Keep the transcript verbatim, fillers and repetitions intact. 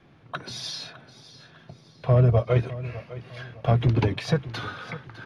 パーレバーアイドル、パーキングブレーキセット。